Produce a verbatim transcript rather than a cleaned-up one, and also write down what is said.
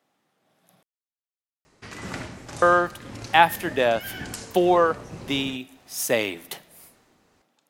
Served after death for the saved.